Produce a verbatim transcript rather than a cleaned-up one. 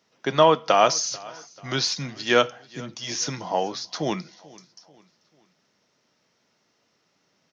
Genau das müssen wir in diesem Haus tun.